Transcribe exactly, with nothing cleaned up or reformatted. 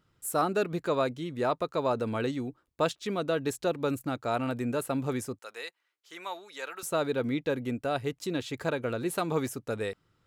ಸಾಂದರ್ಭಿಕವಾಗಿ ವ್ಯಾಪಕವಾದ ಮಳೆಯು ಪಶ್ಚಿಮದ ಡಿಸ್ಟರ್ಬನ್ಸ್ನ ಕಾರಣದಿಂದ ಸಂಭವಿಸುತ್ತದೆ, ಹಿಮವು ಎರಡು ಸಾವಿರ ಮೀಟರ್ಗಿಂತ ಹೆಚ್ಚಿನ ಶಿಖರಗಳಲ್ಲಿ ಸಂಭವಿಸುತ್ತದೆ.